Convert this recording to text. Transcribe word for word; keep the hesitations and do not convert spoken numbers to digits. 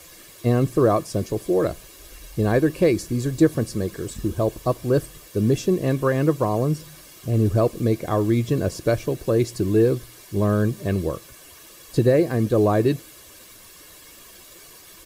and throughout Central Florida. In either case, these are difference makers who help uplift the mission and brand of Rollins and who help make our region a special place to live, learn, and work. Today, I'm delighted